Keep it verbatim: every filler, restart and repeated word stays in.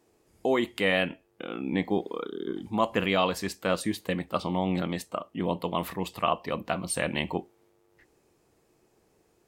oikein niin kuin materiaalisista ja systeemitason ongelmista juontuvan frustraation tämmöiseen niin kuin